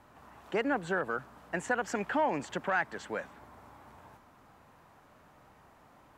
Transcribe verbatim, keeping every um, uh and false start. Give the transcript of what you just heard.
Get an observer and set up some cones to practice with.